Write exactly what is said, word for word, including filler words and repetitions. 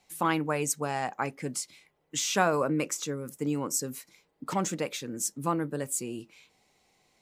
find ways where I could show a mixture of the nuance of contradictions, vulnerability,